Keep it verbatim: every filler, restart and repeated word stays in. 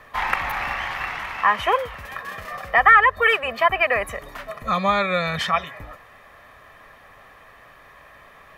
আসুন দাদা, আলাপ করেই দিন। সাথে কে রয়েছে? আমার শালি।